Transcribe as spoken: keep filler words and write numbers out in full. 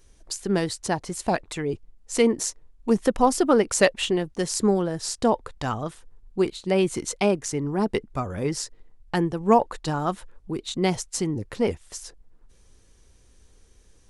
the most satisfactory, since, with the possible exception of the smaller stock dove, which lays its eggs in rabbit burrows, and the rock dove, which nests in the cliffs,